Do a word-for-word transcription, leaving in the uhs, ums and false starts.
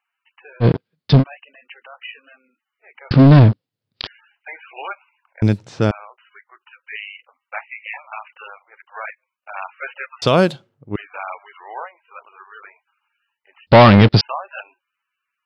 to, to make an introduction and yeah, go from there. Thanks, Floyd. And it's uh, obviously good to be back again after we had a great uh, first episode with uh, with Roaring. So that was a really inspiring episode, and